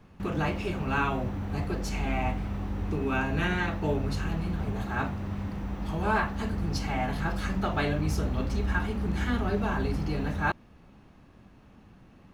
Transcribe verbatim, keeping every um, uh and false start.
กดไลค์เพจของเราและกดแชร์ตัวหน้าโปรโมชั่นให้หน่อยนะครับเพราะว่าถ้าเกิดคุณแชร์นะครับครั้งต่อไปเรามีส่วนลดที่พักให้คุณห้าร้อยบาทเลยทีเดียวนะครับ